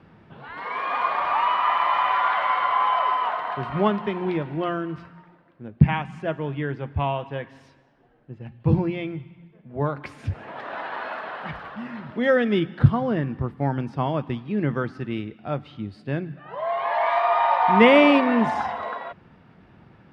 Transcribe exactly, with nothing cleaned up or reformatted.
There's one thing we have learned in the past several years of politics, is that bullying works. We are in the Cullen Performance Hall at the University of Houston. Names